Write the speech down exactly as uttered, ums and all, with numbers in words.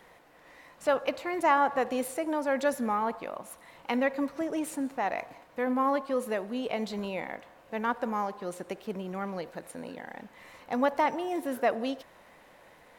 So it turns out that these signals are just molecules, and they're completely synthetic. They're molecules that we engineered. They're not the molecules that the kidney normally puts in the urine. And what that means is that we